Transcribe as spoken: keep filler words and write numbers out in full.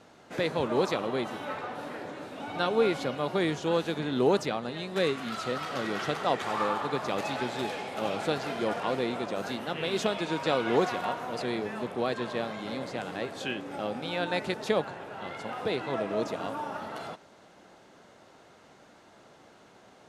背后裸脚的位置。那为什么会说这个是裸脚呢？因为以前呃有穿道袍的这个脚技就是呃算是有袍的一个脚技，那没穿这就叫裸脚。那所以我们的国外就这样沿用下来。是呃 near naked choke 啊，从背后的裸脚。